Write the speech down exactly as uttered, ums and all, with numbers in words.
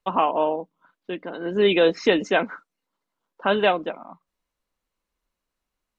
好哦，这可能是一个现象，他是这样讲啊。